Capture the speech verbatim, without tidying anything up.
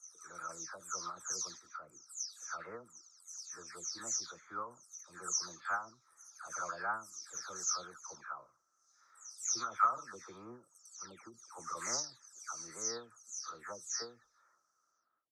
les realitats del nostre consistori. Saber des de quina situació hem de començar a treballar per fer les coses com cal. Tinc la sort de tenir un equip compromès, amb idees, projectes,